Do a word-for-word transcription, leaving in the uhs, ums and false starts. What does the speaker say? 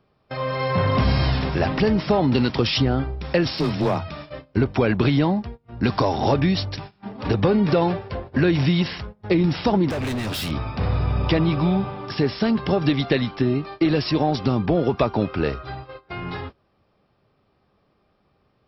La pleine forme de notre chien, elle se voit. Le poil brillant, le corps robuste, de bonnes dents, l'œil vif et une formidable énergie. Canigou, c'est cinq preuves de vitalité et l'assurance d'un bon repas complet.